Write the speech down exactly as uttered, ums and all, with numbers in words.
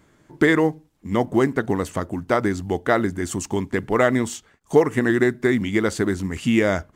pero no cuenta con las facultades vocales de sus contemporáneos Jorge Negrete y Miguel Aceves Mejía.